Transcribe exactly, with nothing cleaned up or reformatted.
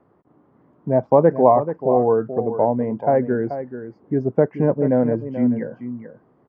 An athletic lock forward for the Balmain Tigers, he was affectionately known as Junior.